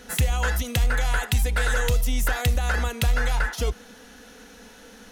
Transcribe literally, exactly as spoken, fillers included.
Sea Ochindanga, dice que los ochis saben dar mandanga. Show.